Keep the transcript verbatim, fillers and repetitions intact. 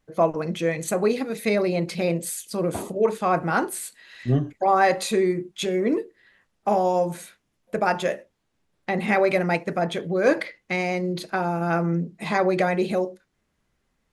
following June. So we have a fairly intense sort of four to five months mm. prior to June of the budget and how we're going to make the budget work and um, how we're going to help